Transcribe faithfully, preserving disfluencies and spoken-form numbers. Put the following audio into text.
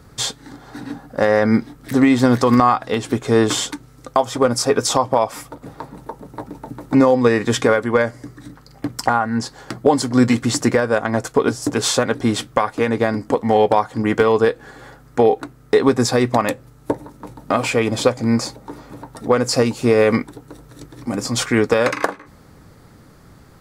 Um, the reason I've done that is because obviously when I take the top off, normally they just go everywhere, and once I glue these pieces together I'm going to have to put this, this centrepiece back in again, put them all back and rebuild it. But it, with the tape on it, I'll show you in a second, when I take um, when it's unscrewed there,